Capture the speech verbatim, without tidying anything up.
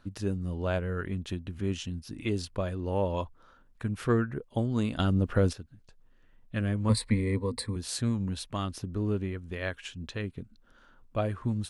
in the latter into divisions is by law conferred only on the president, and I must be able to assume responsibility of the action taken, by whom